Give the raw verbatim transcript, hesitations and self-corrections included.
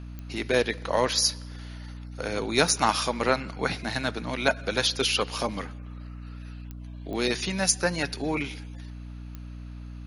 يبارك عرس ويصنع خمرا، واحنا هنا بنقول لا بلاش تشرب خمر. وفي ناس تانية تقول